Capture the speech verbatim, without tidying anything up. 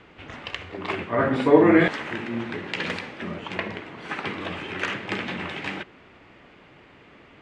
Para que sorun ne?